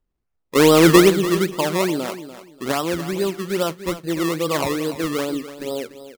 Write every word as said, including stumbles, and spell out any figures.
এবং আমি দেখেছি শুধু শহর না, গ্রামের দিকেও কিছু রাস্তা যেগুলো ধরো হাইওয়েতে জয়েন্ট